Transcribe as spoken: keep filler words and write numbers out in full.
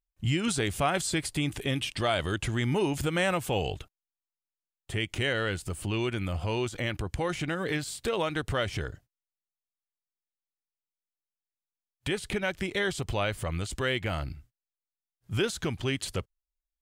Use a five sixteenths inch driver to remove the manifold. Take care as the fluid in the hose and proportioner is still under pressure. Disconnect the air supply from the spray gun. This completes the